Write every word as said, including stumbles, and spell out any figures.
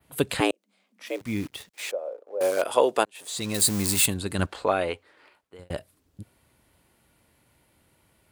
the Kane tribute show where a whole bunch of singers and musicians are going to play their